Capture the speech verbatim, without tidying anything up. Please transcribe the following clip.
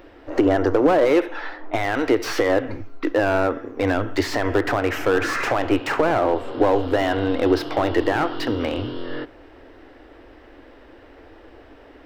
at the end of the wave, and it said, uh, you know, December twenty-first, twenty twelve. Well, then it was pointed out to me